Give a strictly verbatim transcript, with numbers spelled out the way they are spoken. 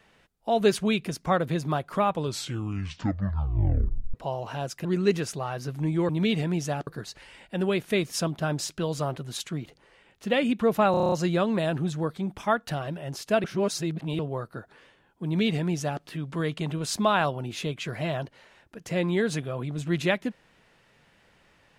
All this week, as part of his Micropolis series, Paul has religious lives of New York. When you meet him, he's at workers, and the way faith sometimes spills onto the street. Today, he profiles a young man who's working part-time and studying a worker. When you meet him, he's apt to break into a smile when he shakes your hand, but ten years ago, he was rejected.